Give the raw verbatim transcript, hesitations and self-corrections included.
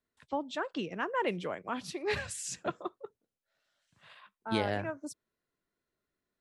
felt junky, and I'm not enjoying watching this. So, uh, yeah. You know, this